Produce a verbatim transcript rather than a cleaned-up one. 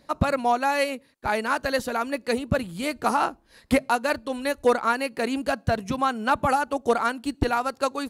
पर मौलाए कायनात अलैहिस्सलाम ने कहीं पर यह कहा कि अगर तुमने कुरान करीम का तर्जुमा न पढ़ा तो कुरान की तिलावत का कोई